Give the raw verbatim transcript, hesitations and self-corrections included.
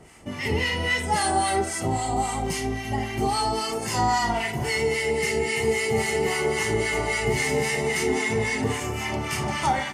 Here's our song that goes like this.